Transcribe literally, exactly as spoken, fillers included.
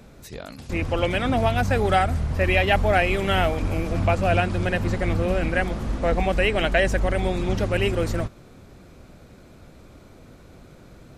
Si por lo menos nos van a asegurar, sería ya por ahí una, un, un paso adelante, un beneficio que nosotros tendremos. Porque como te digo, en la calle se corre mucho peligro y si nos